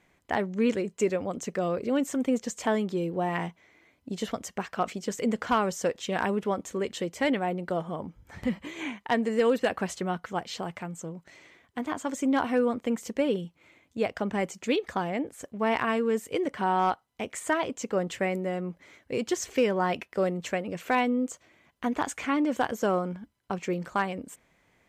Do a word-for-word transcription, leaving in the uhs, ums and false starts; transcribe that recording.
that I really didn't want to go. You know, when something's just telling you where you just want to back off, you just, in the car as such, you know, I would want to literally turn around and go home. And there's always that question mark of like, shall I cancel? And that's obviously not how we want things to be. Yet compared to dream clients, where I was in the car, excited to go and train them, it would just feel like going and training a friend. And that's kind of that zone of dream clients.